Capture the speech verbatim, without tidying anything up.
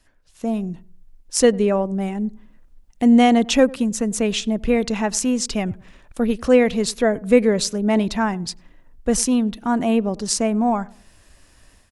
thing," said the old man, and then a choking sensation appeared to have seized him, for he cleared his throat vigorously many times, but seemed unable to say more.